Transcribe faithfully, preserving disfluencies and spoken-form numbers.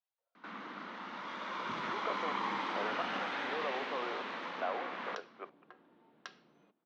Además, ha sido la voz de la única del club.